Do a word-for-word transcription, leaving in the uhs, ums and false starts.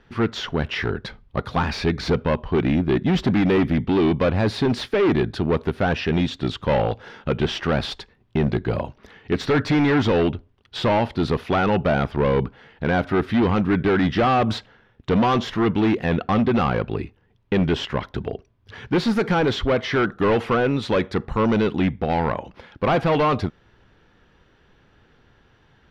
favorite sweatshirt, a classic zip-up hoodie that used to be navy blue but has since faded to what the fashionistas call a distressed indigo. It's thirteen years old, soft as a flannel bathrobe, and after a few hundred dirty jobs, demonstrably and undeniably indestructible. This is the kind of sweatshirt girlfriends like to permanently borrow, but I've held on to